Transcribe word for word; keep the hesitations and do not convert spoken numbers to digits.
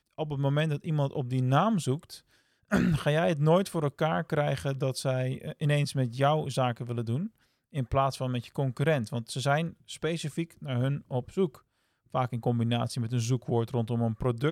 op het moment dat iemand op die naam zoekt, ga jij het nooit voor elkaar krijgen dat zij ineens met jou zaken willen doen, in plaats van met je concurrent. Want ze zijn specifiek naar hun op zoek. Vaak in combinatie met een zoekwoord rondom een product